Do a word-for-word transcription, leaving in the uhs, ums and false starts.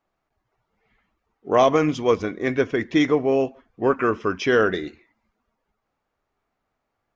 Robbins was an indefatigable worker for charity.